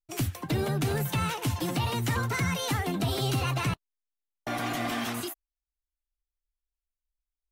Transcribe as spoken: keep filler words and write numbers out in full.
Blue, blue sky, you better throw a party on, baby, like that.